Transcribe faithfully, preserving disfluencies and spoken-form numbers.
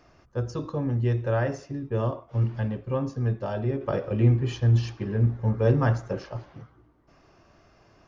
Dazu kommen je drei Silber- und eine Bronzemedaille bei Olympischen Spielen und Weltmeisterschaften.